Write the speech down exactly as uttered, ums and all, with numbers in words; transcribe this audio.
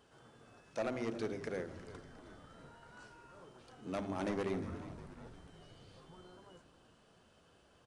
தலைமையேற்றிருக்கிற நம் அனைவரையும்